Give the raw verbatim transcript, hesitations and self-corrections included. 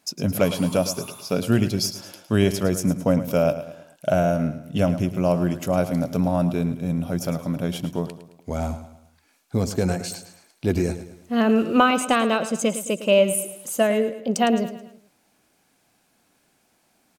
inflation adjusted. So it's really just reiterating the point that um, young people are really driving that demand in, in hotel accommodation abroad. Wow. Who wants to go next? Lydia. Um, my standout statistic is, so in terms of